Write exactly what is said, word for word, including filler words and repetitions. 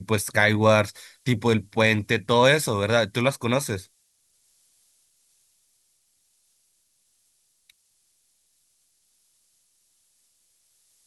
tipo Skywars, tipo El Puente, todo eso, ¿verdad? ¿Tú las conoces?